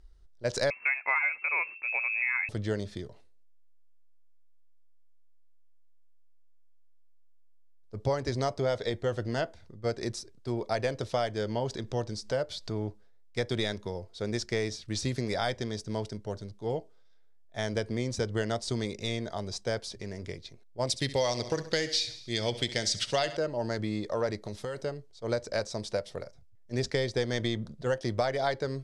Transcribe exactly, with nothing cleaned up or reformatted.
Let's add a journey fill. The point is not to have a perfect map, but it's to identify the most important steps to get to the end goal. So in this case, receiving the item is the most important goal. And that means that we're not zooming in on the steps in engaging. Once people are on the product page, we hope we can subscribe them or maybe already convert them. So let's add some steps for that. In this case, they maybe directly buy the item,